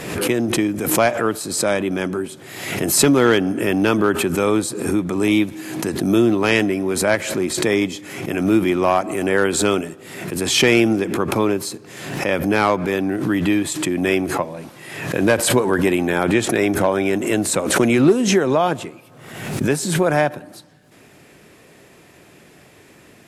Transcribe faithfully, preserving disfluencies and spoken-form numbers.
akin to the Flat Earth Society members and similar in, in number to those who believe that the moon landing was actually staged in a movie lot in Arizona. It's a shame that proponents have now been reduced to name-calling. And that's what we're getting now, just name-calling and insults. When you lose your logic, this is what happens.